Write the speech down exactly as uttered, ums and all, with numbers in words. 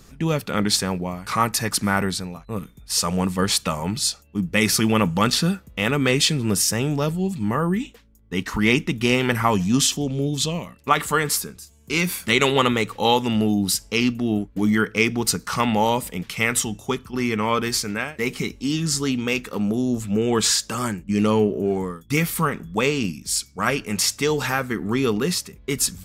You do have to understand why context matters in life. Look, someone versus Thumbs. We basically want a bunch of animations on the same level of Murray. They create the game and how useful moves are. Like for instance, if they don't want to make all the moves able where you're able to come off and cancel quickly and all this and that, they could easily make a move more stun, you know, or different ways, right? And still have it realistic. It's